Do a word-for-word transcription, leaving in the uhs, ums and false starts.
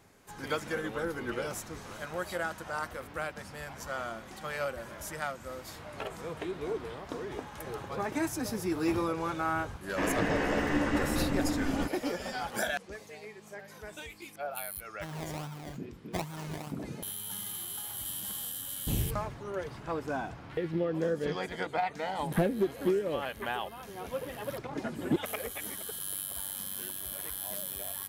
It doesn't get any better than your best. And work it out the back of Brad McMinn's uh, Toyota. See how it goes. Oh, you do it, man. How are you? Well, I guess this is illegal and whatnot. Yeah, let's not talk about it. Lindsay, need a text message? I have no record. How was that? It's more nervous. I'd like to go back now. How does it feel? My mouth.